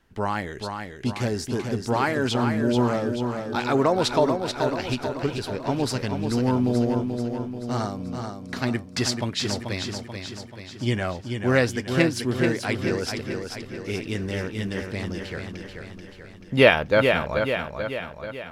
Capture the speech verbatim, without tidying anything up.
Briars, Briars because, because the, the Briars are more of, I, I would almost call them, I, I hate to put it this way, almost like a normal um, um, kind of dysfunctional family, you know, whereas the Kents were very idealistic in their in their family character. Yeah, definitely. Yeah, definitely. Yeah, yeah, yeah.